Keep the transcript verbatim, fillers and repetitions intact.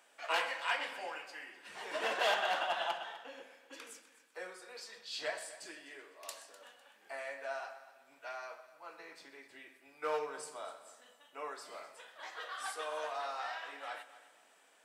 I can, I can forward it to you. just, it was initially just to you also. And uh, uh, one day, two days, three days, no response. No response. So, uh, you know, I